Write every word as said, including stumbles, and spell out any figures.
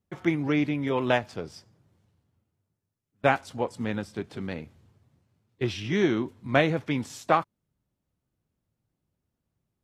I've been reading your letters. That's what's ministered to me. Is you may have been stuck